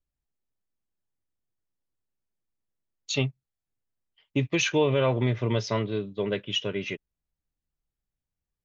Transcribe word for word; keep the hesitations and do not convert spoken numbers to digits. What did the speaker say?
Sim. E depois chegou a haver alguma informação de, de onde é que isto origina?